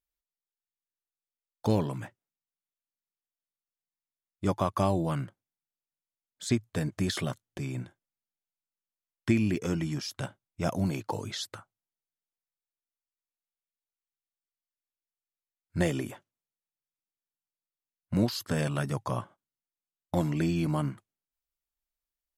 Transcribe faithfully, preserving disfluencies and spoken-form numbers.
Kolme. Joka kauan sitten tislattiin tilliöljystä ja unikoista. Neljä. Musteella, joka on liiman,